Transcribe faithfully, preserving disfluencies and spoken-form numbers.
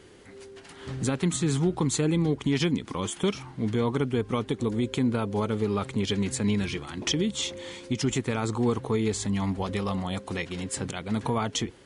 Zatim se s Vukom selimo u književni prostor. U Beogradu je proteklog vikenda boravila književnica Nina Živančević i čućete razgovor koji je sa njom vodila moja koleginica Dragana Kovačević.